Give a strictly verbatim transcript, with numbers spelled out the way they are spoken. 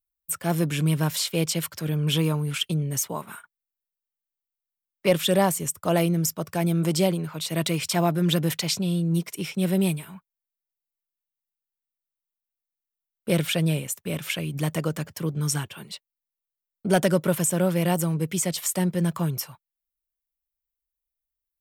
Ska wybrzmiewa w świecie, w którym żyją już inne słowa. Pierwszy raz jest kolejnym spotkaniem wydzielin, choć raczej chciałabym, żeby wcześniej nikt ich nie wymieniał. Pierwsze nie jest pierwsze i dlatego tak trudno zacząć. Dlatego profesorowie radzą, by pisać wstępy na końcu.